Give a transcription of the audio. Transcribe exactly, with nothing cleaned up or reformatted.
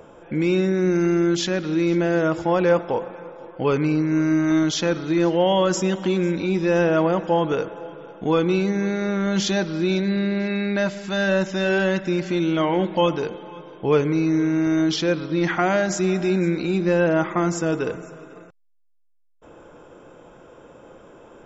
من شر ما خلق ومن شر غاسق إذا وقب ومن شر النفاثات في العقد ومن شر حاسد إذا حسد.